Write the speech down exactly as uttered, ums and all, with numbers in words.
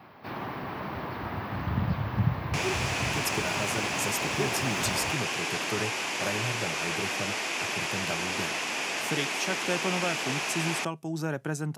Vždycky nahrazen zastupujícími břízkými protektory Reinhardem Heydrichem a Kurtem Dahlugem. Frick však v této nové funkci zůstal pouze reprezentant